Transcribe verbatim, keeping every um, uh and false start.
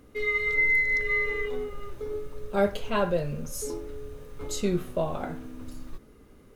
Our cabin's too far.